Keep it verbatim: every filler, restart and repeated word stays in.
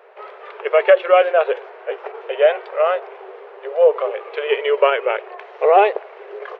If I catch you riding at it again, right, you walk on it until you get your new bike back. Alright?